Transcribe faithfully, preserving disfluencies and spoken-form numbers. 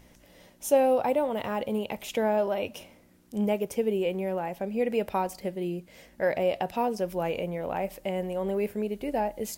So I don't want to add any extra, like, negativity in your life. I'm here to be a positivity, or a, a positive light in your life, and the only way for me to do that is